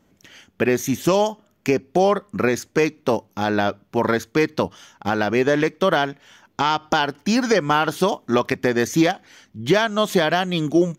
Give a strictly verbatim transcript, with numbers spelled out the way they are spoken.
Precisó que por respecto a la, por respeto a la veda electoral, a partir de marzo, lo que te decía, ya no se hará ningún